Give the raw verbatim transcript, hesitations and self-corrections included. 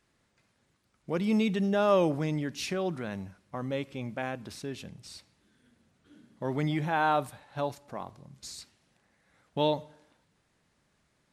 What do you need to know when your children are making bad decisions? Or when you have health problems? Well,